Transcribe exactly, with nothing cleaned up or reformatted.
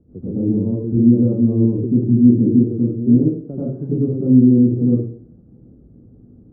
Niedawno przygotowaliśmy ten pierwszy odcinek. Tak, dostajemy środki